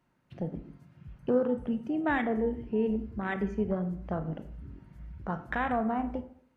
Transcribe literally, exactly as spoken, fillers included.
ಇವರು ಪ್ರೀತಿ ಮಾಡಲು ಹೇಳಿ ಮಾಡಿಸಿದಂಥವರು. ಪಕ್ಕಾ ರೊಮ್ಯಾಂಟಿಕ್